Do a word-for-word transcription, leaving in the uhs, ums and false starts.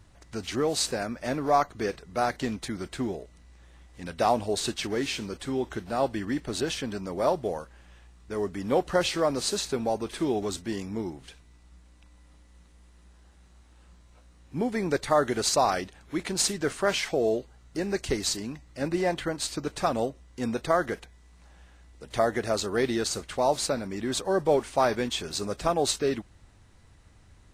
the drill stem and rock bit back into the tool. In a downhole situation, the tool could now be repositioned in the well bore. There would be no pressure on the system while the tool was being moved. Moving the target aside, we can see the fresh hole in the casing and the entrance to the tunnel in the target. The target has a radius of twelve centimeters or about five inches, and the tunnel stayed